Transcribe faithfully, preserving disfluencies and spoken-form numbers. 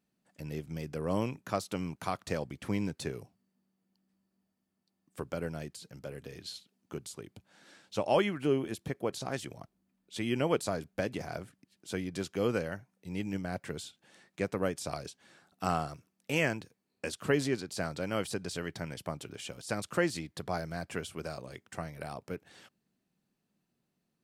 And they've made their own custom cocktail between the two for better nights and better days, good sleep. So all you do is pick what size you want. So you know what size bed you have. So you just go there. You need a new mattress. Get the right size. Um, and as crazy as it sounds, I know I've said this every time they sponsor this show. It sounds crazy to buy a mattress without like trying it out. But